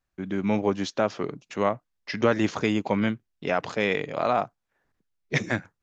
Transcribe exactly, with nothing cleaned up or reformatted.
de, de membres du staff, euh, tu vois. Tu dois l'effrayer quand même. Et après, voilà.